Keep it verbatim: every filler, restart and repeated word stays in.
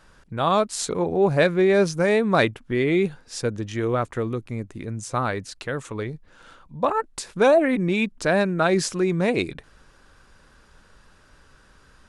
"Not so heavy as they might be," said the Jew after looking at the insides carefully, "but very neat and nicely made."